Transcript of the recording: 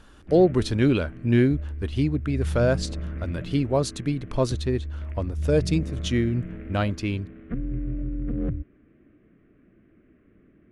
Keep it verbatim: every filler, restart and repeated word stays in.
All Britannula knew that he would be the first and that he was to be deposited on the thirteenth of June nineteen